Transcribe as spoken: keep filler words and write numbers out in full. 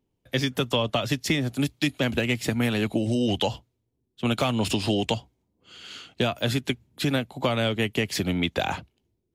Ja sitten tuota, sit siinä, että nyt, nyt meidän pitää keksiä meille joku huuto. Semmoinen kannustushuuto. Ja, ja sitten siinä kukaan ei oikein keksinyt mitään.